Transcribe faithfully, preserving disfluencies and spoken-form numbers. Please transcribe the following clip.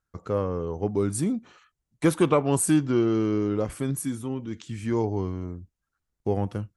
euh, Rob Holding. Qu'est-ce que tu as pensé de la fin de saison de Kiwior, euh, Corentin?